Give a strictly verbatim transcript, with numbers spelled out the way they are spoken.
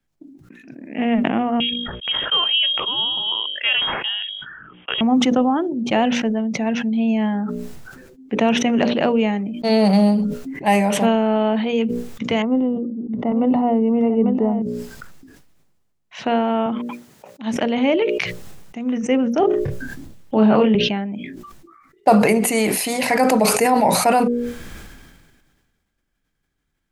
آه، مامتي طبعا انت عارفة، زي ما انت عارفة ان هي بتعرف تعمل اكل قوي يعني. امم ايوه صح. فهي بتعمل بتعملها جميلة جدا. ف هسألها لك تعمل ازاي بالظبط وهقول لك يعني. طب انتي في حاجة طبختيها مؤخرا